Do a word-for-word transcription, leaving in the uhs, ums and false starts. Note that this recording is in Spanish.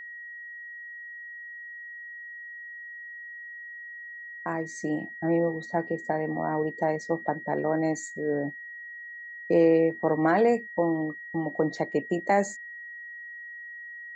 Ay, sí, a mí me gusta que está de moda ahorita esos pantalones eh, eh, formales con, como con chaquetitas